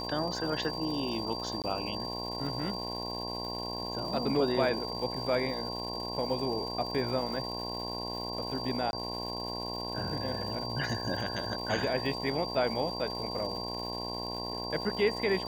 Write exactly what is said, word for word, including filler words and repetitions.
Então você gosta de Volkswagen, né? Uhum. Então, a do meu poder... pai, Volkswagen, o famoso apesão, né? Pra turbinar. Ah, é. a, a gente tem vontade, uma vontade de comprar um. É porque esse que a gente